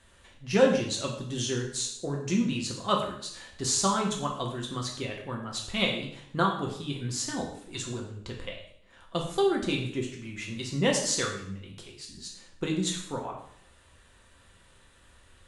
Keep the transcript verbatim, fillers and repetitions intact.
Judges of the deserts or duties of others decides what others must get or must pay, not what he himself is willing to pay. Authoritative distribution is necessary in many cases, but it is fraught